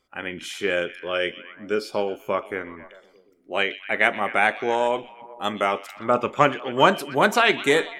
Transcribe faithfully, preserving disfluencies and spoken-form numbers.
I mean, shit, like, this whole fucking, like, I got my backlog. I'm about to, I'm about to punch, once, once I get